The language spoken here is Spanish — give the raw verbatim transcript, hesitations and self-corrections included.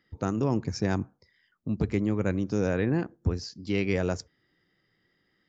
aunque sea un pequeño granito de arena, pues llegue a las